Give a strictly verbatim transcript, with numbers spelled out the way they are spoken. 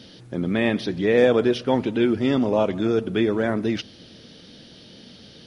And the man said, yeah, but it's going to do him a lot of good to be around these